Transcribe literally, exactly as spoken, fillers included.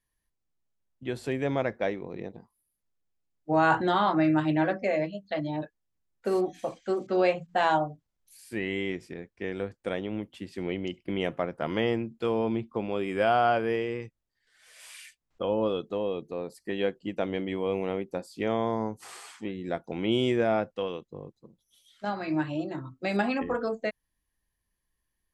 Yo soy de Maracaibo, Diana. Guau, no, me imagino lo que debes extrañar tu, tu, tu estado. Sí, sí, es que lo extraño muchísimo. Y mi, mi apartamento, mis comodidades, todo, todo, todo. Es que yo aquí también vivo en una habitación y la comida, todo, todo, todo. No, me imagino. Me imagino Sí. porque usted